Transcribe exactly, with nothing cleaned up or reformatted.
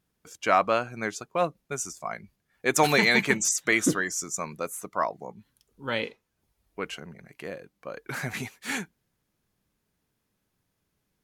with Jabba, and they're just like, well, this is fine. It's only Anakin's space racism that's the problem. Right. Which, I mean, I get, but, I mean...